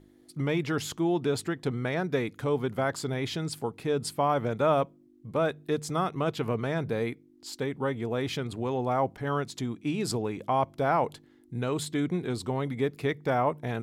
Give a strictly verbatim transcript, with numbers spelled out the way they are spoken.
major school district to mandate COVID vaccinations for kids five and up, but it's not much of a mandate. State regulations will allow parents to easily opt out. No student is going to get kicked out, and